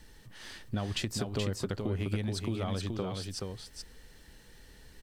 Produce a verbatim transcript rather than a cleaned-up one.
Naučit se naučit to jako takovou hygienickou záležitost. záležitost.